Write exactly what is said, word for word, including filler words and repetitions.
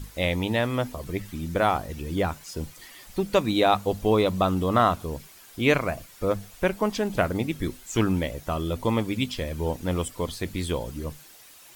Eminem, Fabri Fibra e J-Ax. Tuttavia ho poi abbandonato il rap per concentrarmi di più sul metal, come vi dicevo nello scorso episodio.